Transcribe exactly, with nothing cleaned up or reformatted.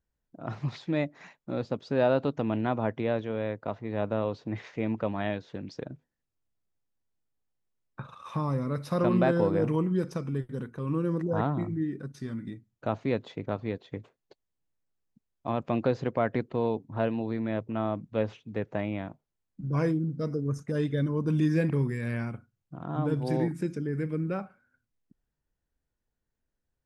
उसमें अ, सबसे ज़्यादा तो तमन्ना भाटिया जो है, काफ़ी ज़्यादा उसने फेम कमाया है उस फिल्म से। हाँ यार, अच्छा रोल, कमबैक हो गया। रोल भी अच्छा प्ले कर रखा है उन्होंने, मतलब एक्टिंग हाँ, भी अच्छी है उनकी। काफ़ी अच्छी, काफ़ी अच्छी। और पंकज त्रिपाठी तो हर मूवी में अपना बेस्ट देता ही है। भाई उनका तो बस क्या ही कहना, वो तो लीजेंड हो गया है यार। हाँ वेब वो, सीरीज से चले थे बंदा।